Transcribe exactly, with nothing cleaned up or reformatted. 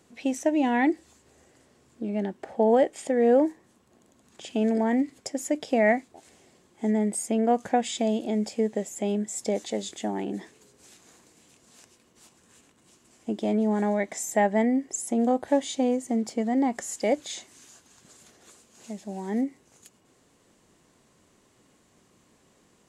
piece of yarn. You're going to pull it through, chain one to secure, and then single crochet into the same stitch as join. Again, you want to work seven single crochets into the next stitch. There's one,